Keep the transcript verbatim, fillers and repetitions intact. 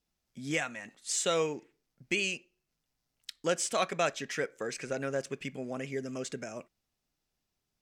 Yeah, man. So, B, let's talk about your trip first, because I know that's what people want to hear the most about.